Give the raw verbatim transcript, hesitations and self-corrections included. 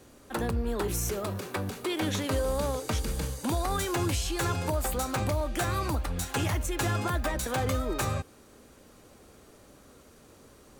Да, милый, все переживешь. Мой мужчина послан Богом, я тебя боготворю.